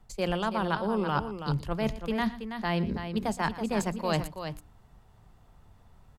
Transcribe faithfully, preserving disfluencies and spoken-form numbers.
siellä lavalla olla introverttina, tai mitä sä, miten sä koet